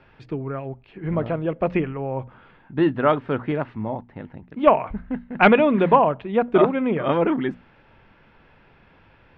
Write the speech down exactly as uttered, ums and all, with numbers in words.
historia och hur man kan hjälpa till och bidrag för giraffmat helt enkelt. Ja, ja men underbart. Jätterolig ja, nyhet. Ja, vad roligt.